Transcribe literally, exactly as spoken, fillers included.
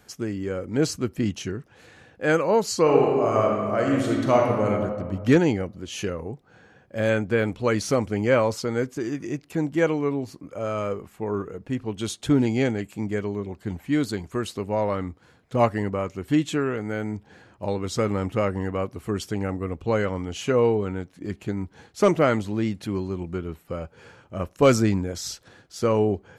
the uh, miss the feature. And also, uh, I usually talk about it at the beginning of the show and then play something else. And it, it, it can get a little, uh, for people just tuning in, it can get a little confusing. First of all, I'm talking about the feature, and then all of a sudden I'm talking about the first thing I'm going to play on the show, and it, it can sometimes lead to a little bit of uh, uh, fuzziness. So